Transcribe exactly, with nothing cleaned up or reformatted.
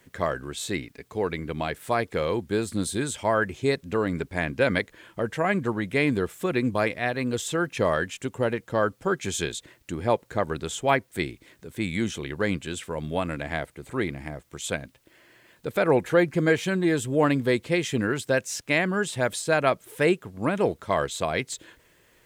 card receipt. According to MyFICO, businesses hard hit during the pandemic are trying to regain their footing by adding a surcharge to credit card purchases to help cover the swipe fee. The fee usually ranges from one point five to three point five percent. The Federal Trade Commission is warning vacationers that scammers have set up fake rental car sites